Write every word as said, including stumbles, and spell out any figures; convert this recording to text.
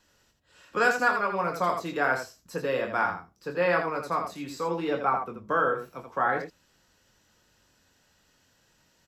But that's not what I want to talk to you guys today about. Today I want to talk to you solely about the birth of Christ.